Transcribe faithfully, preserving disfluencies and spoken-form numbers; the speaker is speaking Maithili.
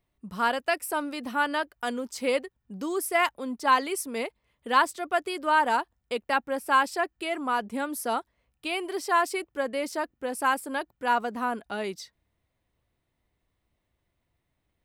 भारतक संविधानक अनुच्छेद दू सए उनचालिस मे राष्ट्रपति द्वारा एकटा प्रशासक केर माध्यमसँ केन्द्र शासित प्रदेशक प्रशासनक प्रावधान अछि।